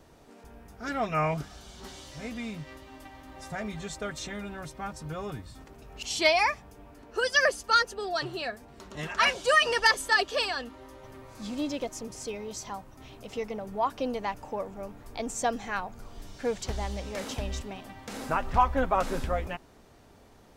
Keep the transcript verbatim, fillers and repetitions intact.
I don't know. Maybe it's time you just start sharing in the responsibilities. Share? Who's the responsible one here? And I'm I... doing the best I can! You need to get some serious help if you're gonna walk into that courtroom and somehow prove to them that you're a changed man. Not talking about this right now.